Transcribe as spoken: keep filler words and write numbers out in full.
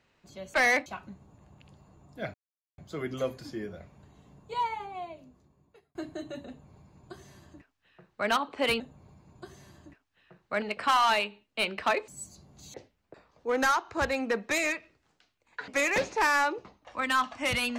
Just Burr. chatting. Yeah. So we'd love to see you there. Yay! We're not putting We're in the Kai in coats. We're not putting the boot Booters Town. We're not putting